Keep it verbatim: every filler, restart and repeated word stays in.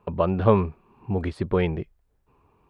ఆ బంధం ముగిసిపోయింది.